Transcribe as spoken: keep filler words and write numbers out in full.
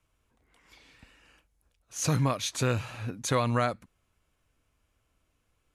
So much to to unwrap.